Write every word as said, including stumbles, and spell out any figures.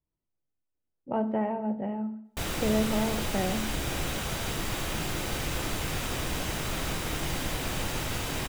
맞아요, 맞아요. 그래서 네.